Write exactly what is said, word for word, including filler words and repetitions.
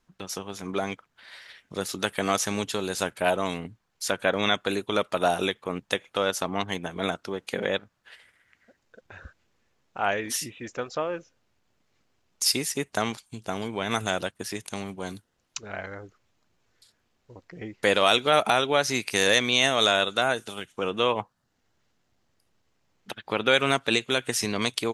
Los ojos en blanco. Resulta que no hace mucho le sacaron, sacaron una película para darle contexto a esa monja y también la tuve que ver. Ay, ¿y si están suaves? Sí, sí, están, están muy buenas, la verdad que sí, están muy buenas. Ah, ok. Pero algo, algo así que dé miedo, la verdad, recuerdo, recuerdo ver una película que si no me equivoco